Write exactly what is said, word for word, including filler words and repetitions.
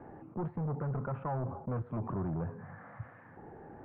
Pur și simplu pentru că așa au mers lucrurile.